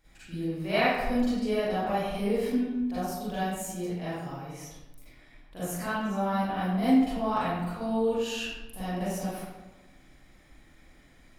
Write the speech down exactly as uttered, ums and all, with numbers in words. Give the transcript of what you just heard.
Spiel, wer könnte dir dabei helfen, dass du dein Ziel erreichst? Das kann sein ein Mentor, ein Coach, dein bester